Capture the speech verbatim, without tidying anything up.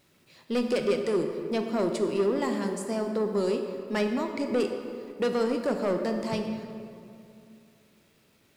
Linh kiện điện tử nhập khẩu chủ yếu là hàng xe ô tô mới, máy móc thiết bị. Đối với cửa khẩu Tân Thanh,